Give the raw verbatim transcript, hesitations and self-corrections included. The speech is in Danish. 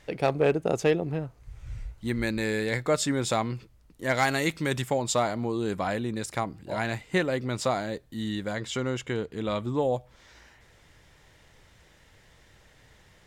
kampe er det, der er tale om her? Jamen, øh, jeg kan godt sige med det samme. Jeg regner ikke med, at de får en sejr mod øh, Vejle i næste kamp. Jeg regner heller ikke med en sejr i hverken Sønderjyske eller Hvidovre.